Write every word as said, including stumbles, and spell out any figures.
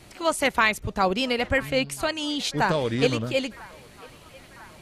O que você faz pro taurino, ele é perfeccionista. O taurino, ele, né? ele